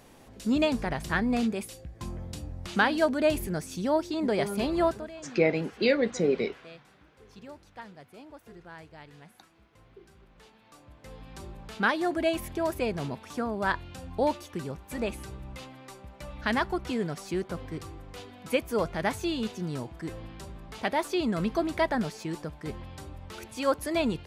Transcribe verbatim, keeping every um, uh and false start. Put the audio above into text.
にねんからさんねんです。マイオブレイスの使用頻度や専用トレーニングによって治療期間が前後する場合があります。マイオブレイス矯正の目標は大きくよっつです。鼻呼吸の習得、舌を正しい位置に置く、正しい飲み込み方の習得、口を常に